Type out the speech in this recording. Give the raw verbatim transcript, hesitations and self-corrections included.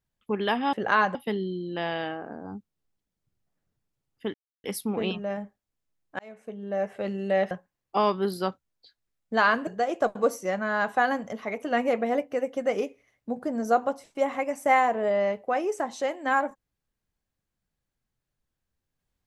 كلها في القعدة. في ال في ال- اسمه في ايه؟ ال ايوه في ال في ال اه بالظبط. لا عندك ده ايه؟ طب بصي، انا فعلا الحاجات اللي انا جايباها لك كده كده ايه، ممكن نظبط فيها حاجة سعر آه، كويس عشان نعرف